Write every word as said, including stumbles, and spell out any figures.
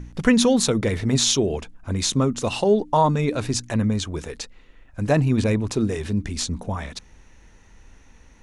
The prince also gave him his sword, and he smote the whole army of his enemies with it, and then he was able to live in peace and quiet.